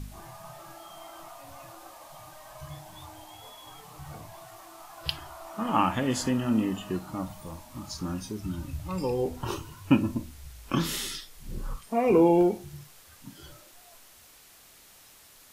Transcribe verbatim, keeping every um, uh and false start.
Ah, hey, seen you on YouTube. Oh, that's nice, isn't it? Hello. Hello.